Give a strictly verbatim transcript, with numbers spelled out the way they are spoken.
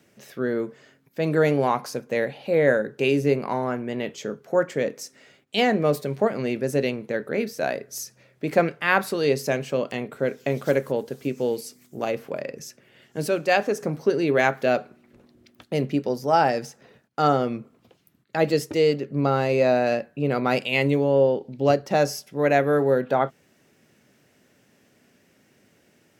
through fingering locks of their hair, gazing on miniature portraits, and most importantly, visiting their gravesites, become absolutely essential and, crit- and critical to people's lifeways. And so death is completely wrapped up in people's lives. Um, I just did my, uh, you know, my annual blood test or whatever, where doctors